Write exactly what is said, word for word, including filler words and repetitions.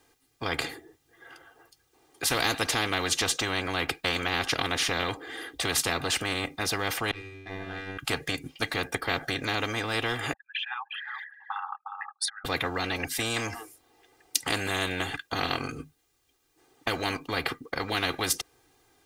like, so at the time I was just doing like a match on a show to establish me as a referee and get beat the get the crap beaten out of me later in the show. Uh, sort of like a running theme. And then um, at one like when it was